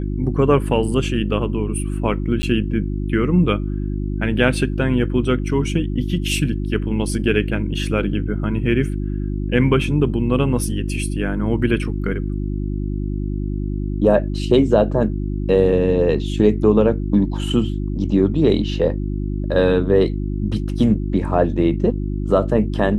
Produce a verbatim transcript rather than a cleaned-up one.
Bu kadar fazla şey, daha doğrusu farklı şeydi diyorum da hani gerçekten yapılacak çoğu şey iki kişilik yapılması gereken işler gibi. Hani herif en başında bunlara nasıl yetişti yani, o bile çok garip. Ya şey zaten eee, sürekli olarak uykusuz gidiyordu ya işe, Eee, ve bitkin bir haldeydi. Zaten kendi